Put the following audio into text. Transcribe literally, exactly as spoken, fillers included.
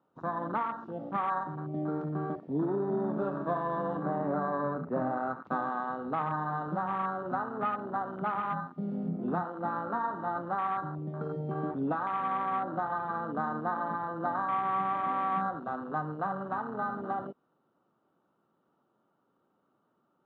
נפשך ובכל מאודיך לה לה לה לה לה לה לה לה לה לה לה לה לה לה לה לה לה לה לה